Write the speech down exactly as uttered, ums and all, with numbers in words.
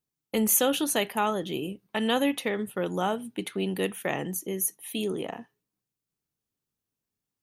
In social psychology, another term for love between good friends is philia.